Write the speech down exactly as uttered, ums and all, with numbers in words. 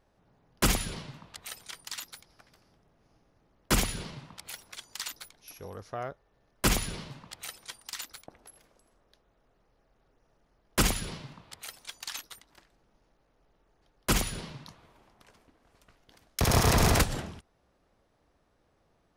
Shoulder fire.